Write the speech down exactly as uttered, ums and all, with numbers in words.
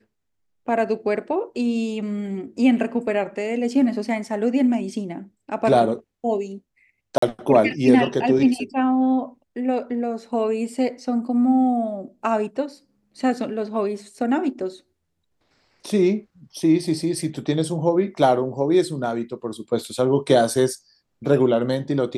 para tu cuerpo y, mm, y en recuperarte de lesiones, o sea, en salud y en medicina, aparte de Claro, hobby. tal Porque cual. al Y es lo final, que tú al fin y al dices. cabo, lo- los hobbies eh, son como hábitos, o sea, son- los hobbies son hábitos. Sí, sí, sí, sí. Si tú tienes un hobby, claro, un hobby es un hábito, por supuesto. Es algo que haces regularmente y lo